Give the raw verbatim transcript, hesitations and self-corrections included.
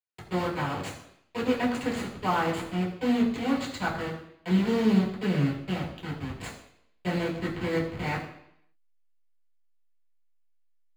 doorbells, or the extra supplies they included George Tucker and Lillian Quinn gatekeepers. Then they prepared packed